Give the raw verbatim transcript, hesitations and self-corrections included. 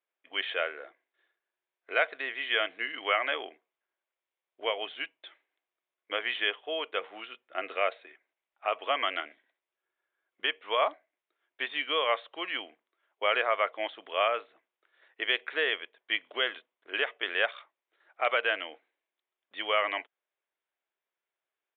Gwechal. Lak de vije an nu war neo. War o zut, ma vije ro da vouzut an drase. Abram anan. Bep loa, pezigor ar skolioù, war le ha vakans o braz, evet klevet pe gwell ler pe ler, abadano, diwar an